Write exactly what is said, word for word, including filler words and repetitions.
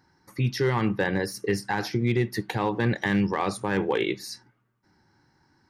A feature on Venice is attributed to Kelvin and Rossby waves.